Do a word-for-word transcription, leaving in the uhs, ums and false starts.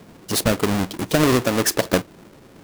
investissement économique et quand il est en exportation,